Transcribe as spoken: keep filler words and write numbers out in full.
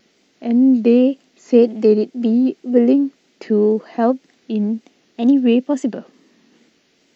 and they said they'd be willing to help in any way possible